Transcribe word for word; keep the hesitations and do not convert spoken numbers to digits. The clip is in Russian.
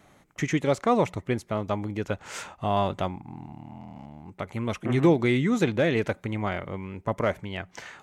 чуть-чуть рассказывал, что, в принципе, она там где-то а, там так немножко mm-hmm. недолго ее юзали, да, или я так понимаю, поправь меня.